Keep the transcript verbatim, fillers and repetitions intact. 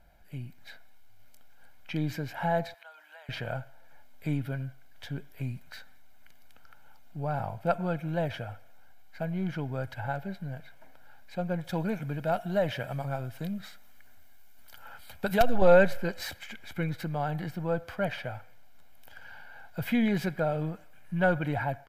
eat. Jesus had no leisure even to eat. Wow, that word leisure, it's an unusual word to have, isn't it? So I'm going to talk a little bit about leisure, among other things. But the other word that sp- springs to mind is the word pressure. A few years ago, nobody had